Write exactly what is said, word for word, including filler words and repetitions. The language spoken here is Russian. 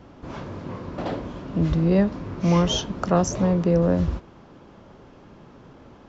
две маши красное белое